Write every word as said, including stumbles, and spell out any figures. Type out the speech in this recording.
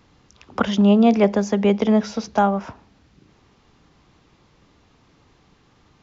упражнения для тазобедренных суставов